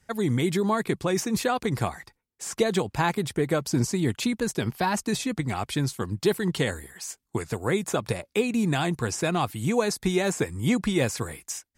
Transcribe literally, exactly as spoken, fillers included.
every major marketplace and shopping cart. Schedule package pickups and see your cheapest and fastest shipping options from different carriers, with rates up to eighty-nine percent off U S P S and U P S rates.